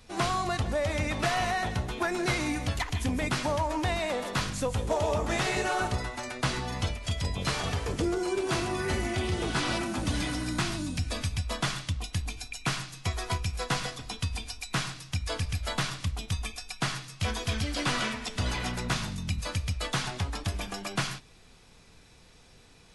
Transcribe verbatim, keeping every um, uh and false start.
Moment, baby, when you've got to make romance, so pour it on.